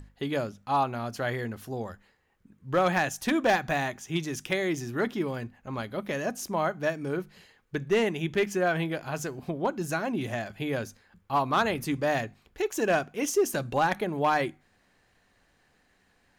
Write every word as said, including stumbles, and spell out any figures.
He goes, oh, no, it's right here in the floor. Bro has two backpacks. He just carries his rookie one. I'm like, okay, that's smart, vet move. But then he picks it up, and he goes, I said, well, what design do you have? He goes, oh, mine ain't too bad. Picks it up. It's just a black and white